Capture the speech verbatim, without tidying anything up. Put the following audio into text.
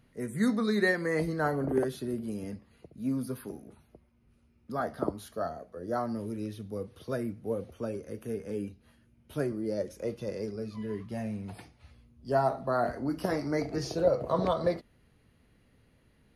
If you believe that man, he not gonna do that shit again, use a fool. Like, comment, subscribe, bro. Y'all know who it is. Your boy Playboy Play, a k a. Play Reacts, a k a. Legendary Games. Y'all, bro, we can't make this shit up. I'm not making